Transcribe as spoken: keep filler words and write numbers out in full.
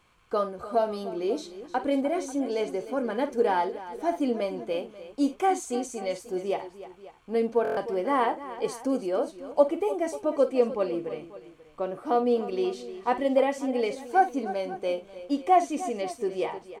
Con Home English aprenderás inglés de forma natural, fácilmente y casi sin estudiar. No importa tu edad, estudios o que tengas poco tiempo libre. Con Home English aprenderás inglés fácilmente y casi sin estudiar.